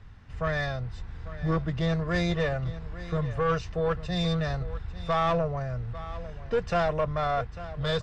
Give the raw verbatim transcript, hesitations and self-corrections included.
friends. We'll begin reading from verse fourteen and following. The title of my message